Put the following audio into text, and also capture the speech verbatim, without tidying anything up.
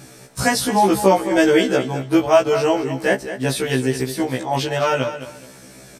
très souvent de forme humanoïde, donc deux bras, deux jambes, une tête. Bien sûr, il y a des exceptions, mais en général,